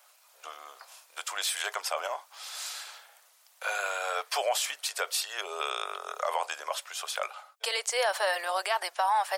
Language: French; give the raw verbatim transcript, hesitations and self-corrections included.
de, de tous les sujets comme ça vient, euh, pour ensuite petit à petit euh, avoir des démarches plus sociales. Quel était enfin, le regard des parents en fait